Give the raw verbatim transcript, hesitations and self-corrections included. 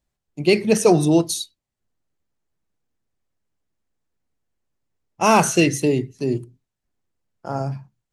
Ninguém queria ser os outros. Ah, sei, sei, sei. Ah.